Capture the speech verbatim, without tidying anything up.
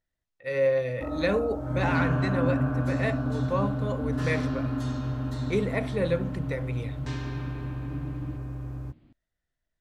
آه لو بقى عندنا وقت بقى وطاقة ودماغ بقى، ايه الأكلة اللي ممكن تعمليها؟